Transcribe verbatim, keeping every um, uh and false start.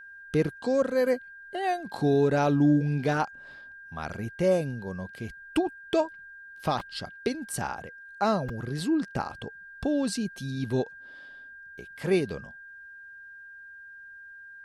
percorrere è ancora lunga, ma ritengono che tutto faccia pensare a un risultato positivo e credono